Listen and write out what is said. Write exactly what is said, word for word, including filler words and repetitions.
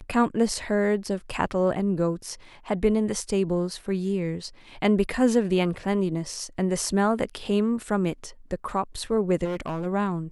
Countless herds of cattle and goats had been in the stables for years, and because of the uncleanliness and the smell that came from it, the crops were withered all around.